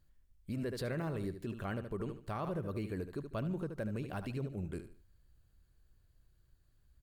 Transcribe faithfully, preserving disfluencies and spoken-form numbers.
இந்த சரணாலயத்தில் காணப்படும் தாவர வகைகளுக்கு பன்முகத்தன்மை அதிகம் உண்டு.